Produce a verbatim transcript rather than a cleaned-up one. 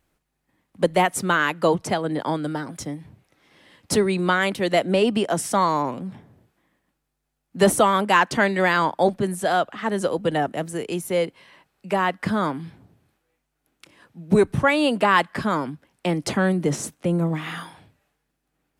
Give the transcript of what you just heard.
But that's my go telling it on the mountain, to remind her that maybe a song, the song God turned around, opens up. How does it open up? It said, God, come. We're praying, God, come and turn this thing around.